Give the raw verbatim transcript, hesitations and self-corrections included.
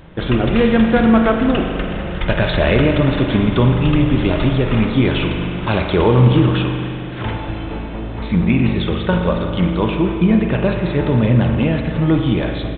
Στην αυλία για μητέρμα καπνού. Τα καυσαέρια των αυτοκινήτων είναι επιβλαβή για την υγεία σου, αλλά και όλων γύρω σου. Συντήρησε σωστά το αυτοκίνητό σου ή αντικατάστησέ το με ένα νέας τεχνολογίας.